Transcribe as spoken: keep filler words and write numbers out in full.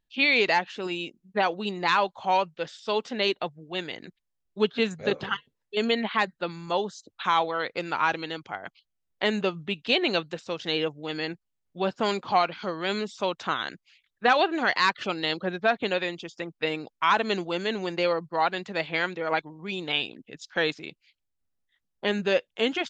period actually that we now call the Sultanate of Women, which is the time Oh, women had the most power in the Ottoman Empire. And the beginning of the Sultanate of Women was someone called Harem Sultan. That wasn't her actual name because it's actually another interesting thing. Ottoman women, when they were brought into the harem, they were like renamed. It's crazy. And the interesting